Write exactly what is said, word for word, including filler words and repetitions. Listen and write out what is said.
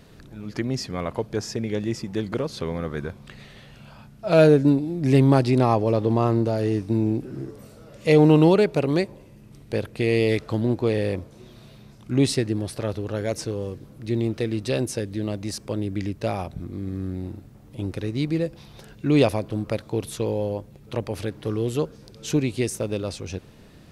L'ultimissima, la coppia Senigalesi Del Grosso, come lo vede? Eh, le immaginavo la domanda, e, è un onore per me, perché comunque lui si è dimostrato un ragazzo di un'intelligenza e di una disponibilità mh, incredibile. Lui ha fatto un percorso troppo frettoloso su richiesta della società.